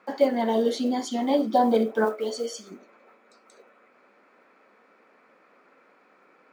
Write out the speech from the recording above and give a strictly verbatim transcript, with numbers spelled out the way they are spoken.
a tener alucinaciones donde el propio asesino